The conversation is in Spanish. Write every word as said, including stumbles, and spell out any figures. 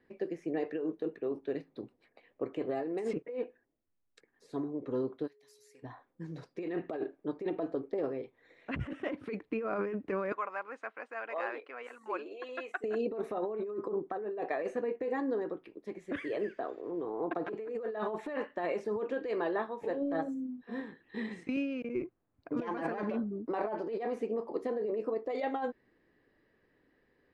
que si no hay producto, el producto eres tú. Porque realmente sí. somos un producto de esta sociedad. Nos tienen para nos tienen pa'l tonteo, ¿okay? Efectivamente, voy a acordar de esa frase ahora. Oye, cada vez que vaya al mall. Sí, sí, por favor, yo voy con un palo en la cabeza para ir pegándome, porque escucha que se tienta uno. ¿Para qué te digo en las ofertas? Eso es otro tema, las ofertas. Uh, sí, ya, más rato, más rato, te llamo y seguimos escuchando que mi hijo me está llamando.